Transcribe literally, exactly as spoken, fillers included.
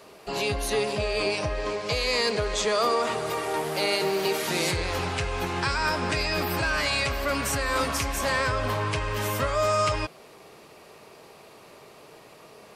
You to hear and don't show any fear. I've been flying from town to town.